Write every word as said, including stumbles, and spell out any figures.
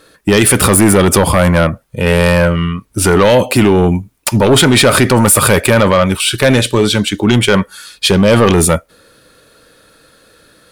יעיף את חזיזה לצורך העניין. זה לא, כאילו, ברור שמי שהכי טוב משחק, כן, אבל אני חושב שכן יש פה איזה שהם שיקולים שהם, שהם מעבר לזה.